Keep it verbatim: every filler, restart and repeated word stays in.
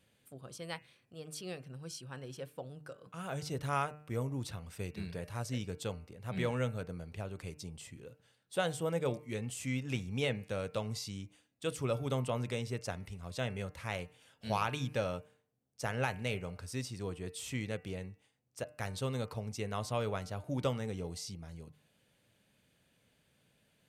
符合现在年轻人可能会喜欢的一些风格啊，而且它不用入场费，对不对？嗯、它是一个重点，它不用任何的门票就可以进去了。嗯、虽然说那个园区里面的东西，就除了互动装置跟一些展品，好像也没有太华丽的展览内容，嗯、可是其实我觉得去那边感受那个空间，然后稍微玩一下互动那个游戏，蛮有的。